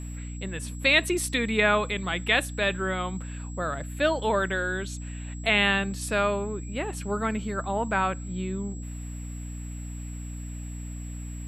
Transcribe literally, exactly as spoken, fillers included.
in this fancy studio in my guest bedroom where I fill orders. And so, yes, we're going to hear all about you